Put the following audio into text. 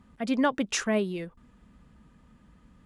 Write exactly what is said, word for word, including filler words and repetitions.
I did not betray you.